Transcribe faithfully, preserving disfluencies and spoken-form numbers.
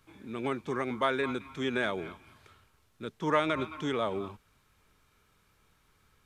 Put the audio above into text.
na ngon turang bale na tui neau, na turanga na tui lau.